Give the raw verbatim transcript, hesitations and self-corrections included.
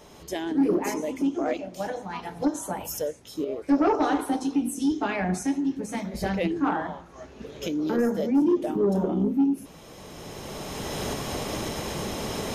Done. Ooh, as like we take a look at what a lineup looks like. So cute. The robots that you can see by our seventy percent done car can use are really cool moving